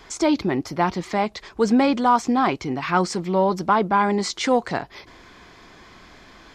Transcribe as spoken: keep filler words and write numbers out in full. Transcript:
Statement to that effect was made last night in the House of Lords by Baroness Chalker,